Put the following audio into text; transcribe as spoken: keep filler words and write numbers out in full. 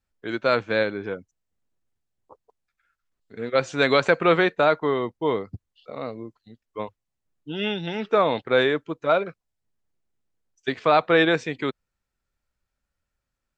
Ele tá velho já. O negócio, esse negócio é aproveitar, co- pô, tá maluco, muito bom. Uhum, então, pra ir pro Thales, você tem que falar pra ele assim, que o